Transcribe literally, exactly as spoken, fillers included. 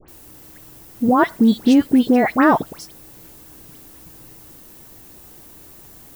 What did you figure out?